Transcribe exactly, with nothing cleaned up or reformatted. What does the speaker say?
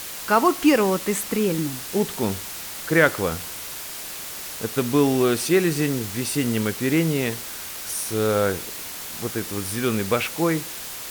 Кого первого ты стрельнул? Утку, кряква. Это был селезень в весеннем оперении с вот этой вот зеленой башкой.